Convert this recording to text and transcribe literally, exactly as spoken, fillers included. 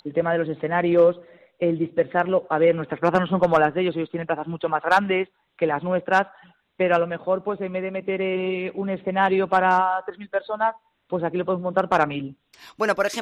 el tema de los escenarios, el dispersarlo. A ver, nuestras plazas no son como las de ellos, ellos tienen plazas mucho más grandes que las nuestras, pero a lo mejor, pues en vez de meter eh, un escenario para tres mil personas, pues aquí lo podemos montar para mil. Bueno, por ejemplo,